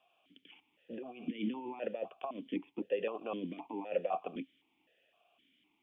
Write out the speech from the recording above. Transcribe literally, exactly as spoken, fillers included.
They know a lot about the politics, but they don't know a lot about the